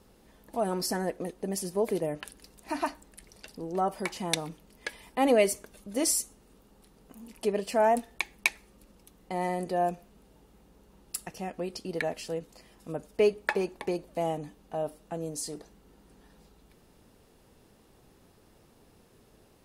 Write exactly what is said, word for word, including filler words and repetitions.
Oh, I almost sounded like the Missus Wolfie there. Haha. Love her channel. Anyways, this, give it a try. And uh, I can't wait to eat it, actually. I'm a big, big, big fan of onion soup.